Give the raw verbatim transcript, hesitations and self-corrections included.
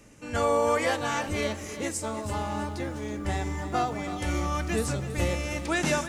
No, you're not here. It's so hard to remember when you disappeared with your